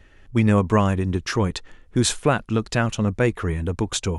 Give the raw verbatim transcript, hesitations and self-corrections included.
We know a bride in Detroit whose flat looked out on a bakery and a bookstore.